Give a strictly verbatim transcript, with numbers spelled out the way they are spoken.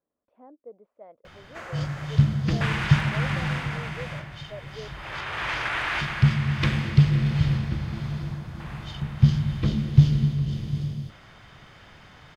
attempt the descent of a river which flows no down the river, but which